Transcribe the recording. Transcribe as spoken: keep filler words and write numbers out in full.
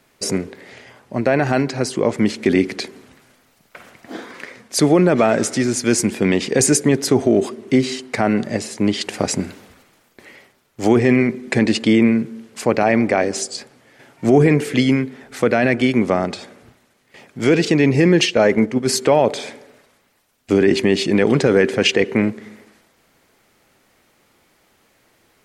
und deine Hand hast du auf mich gelegt. Zu wunderbar ist dieses Wissen für mich. Es ist mir zu hoch. Ich kann es nicht fassen. Wohin könnte ich gehen vor deinem Geist? Wohin fliehen vor deiner Gegenwart? Würde ich in den Himmel steigen, du bist dort. Würde ich mich in der Unterwelt verstecken,